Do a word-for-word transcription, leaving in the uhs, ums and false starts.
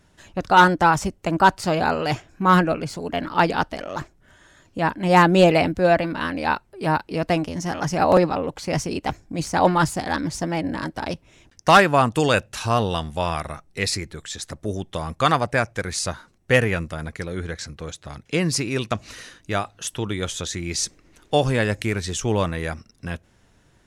jotka antaa sitten katsojalle mahdollisuuden ajatella. Ja ne jää mieleen pyörimään ja, ja jotenkin sellaisia oivalluksia siitä, missä omassa elämässä mennään. Tai Taivaan tulet Hallanvaara-esityksestä puhutaan Kanavateatterissa perjantaina kello yhdeksäntoista on ensi-ilta. Ja studiossa siis ohjaaja Kirsi Sulonen ja näyttelijä